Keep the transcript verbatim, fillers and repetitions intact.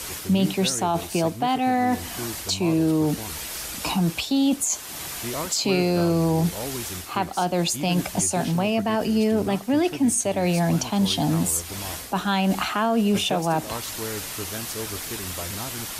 make yourself feel better, to compete, to have others think a certain way about you. Like, really consider your intentions behind how you show up